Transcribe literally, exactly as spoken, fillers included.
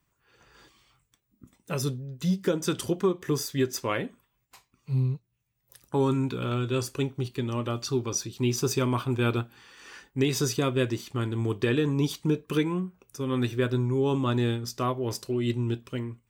Also die ganze Truppe plus wir zwei. Mhm. Und äh, das bringt mich genau dazu, was ich nächstes Jahr machen werde. Nächstes Jahr werde ich meine Modelle nicht mitbringen, sondern ich werde nur meine Star Wars Droiden mitbringen.